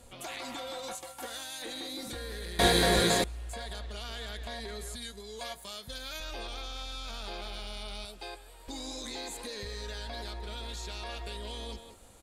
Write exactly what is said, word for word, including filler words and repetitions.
Segue a praia que eu sigo a favela. O isqueiro é minha prancha, lá tem onda.